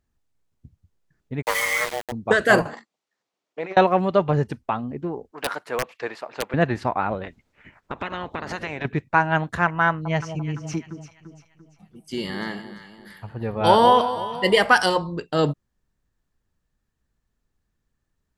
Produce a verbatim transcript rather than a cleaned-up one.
Ini sumpah. Kalau, ini kalau kamu tahu bahasa Jepang itu udah kejawab dari soal, jawabannya dari soal ya. Apa nama parasit yang hidup di tangan kanannya Shinichi? Shinichi ya. Apa jawab? Oh, tadi apa? Uh, uh,